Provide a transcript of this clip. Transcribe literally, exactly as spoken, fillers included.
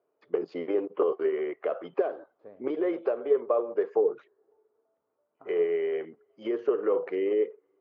vencimientos de capital. Sí. Milei también va a un default. Eh, y eso es lo que